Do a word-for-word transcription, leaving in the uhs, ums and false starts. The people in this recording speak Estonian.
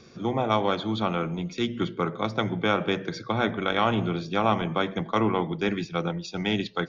Lumelaua ja suusanõud ning seikluspark Astangu peal peetakse Kaheküla jaanitulised jalamäel paiknev Karulaugu terviserada, mis on meelispaik